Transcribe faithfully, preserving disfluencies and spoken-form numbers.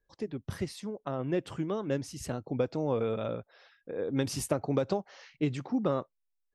porter de pression à un être humain, même si c'est un combattant, euh, euh, même si c'est un combattant. Et du coup, ben,